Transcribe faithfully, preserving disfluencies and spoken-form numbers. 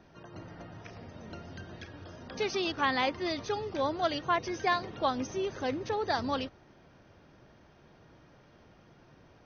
这是一款来自中国茉莉花之乡广西衡州的茉莉。